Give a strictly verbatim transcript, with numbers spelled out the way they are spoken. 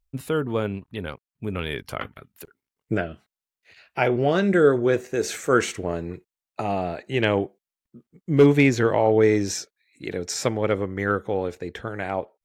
The third one, you know, we don't need to talk about the third. No. I wonder with this first one, uh, you know, movies are always, you know, it's somewhat of a miracle if they turn out